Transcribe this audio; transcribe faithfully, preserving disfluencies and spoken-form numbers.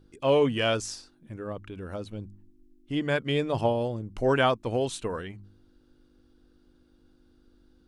Oh, yes, interrupted her husband. He met me in the hall and poured out the whole story.